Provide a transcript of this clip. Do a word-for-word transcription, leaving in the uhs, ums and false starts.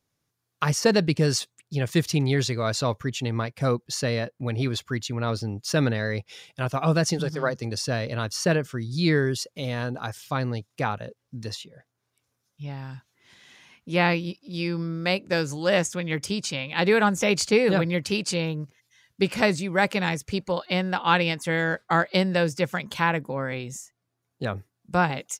I said that because, you know, fifteen years ago, I saw a preacher named Mike Cope say it when he was preaching when I was in seminary. And I thought, oh, that seems like mm-hmm. the right thing to say. And I've said it for years, and I finally got it this year. Yeah. Yeah. You, you make those lists when you're teaching. I do it on stage too, yeah. when you're teaching, because you recognize people in the audience are, are in those different categories. Yeah. But